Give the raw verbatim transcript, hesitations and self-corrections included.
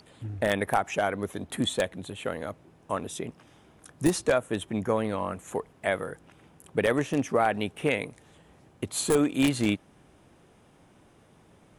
Mm. And the cop shot him within two seconds of showing up on the scene. This stuff has been going on forever. But ever since Rodney King, it's so easy